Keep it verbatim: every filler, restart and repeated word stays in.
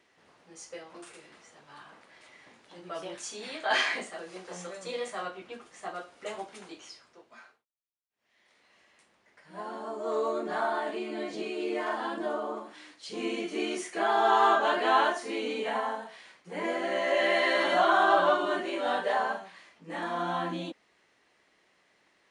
en espérant que ça va bientôt aboutir, ça va bientôt sortir et ça va, public, ça va plaire au public surtout.